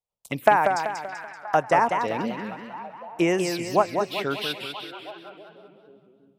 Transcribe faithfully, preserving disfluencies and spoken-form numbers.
In fact, In fact adapting, adapting is what the church